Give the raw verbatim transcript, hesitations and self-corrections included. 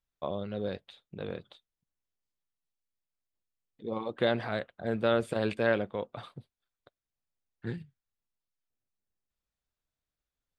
اه نبات نبات. اه كان حي... انت سهلتها لك اهو.